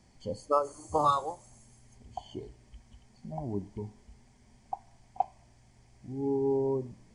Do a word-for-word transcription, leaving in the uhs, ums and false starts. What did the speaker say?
Chest. Lagi pa ako. Shit. Saan ang wood ko? Wood.